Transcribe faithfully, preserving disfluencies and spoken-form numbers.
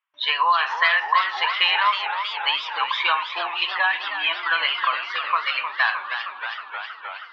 Llegó a ser consejero de Instrucción Pública y miembro del Consejo del Estado.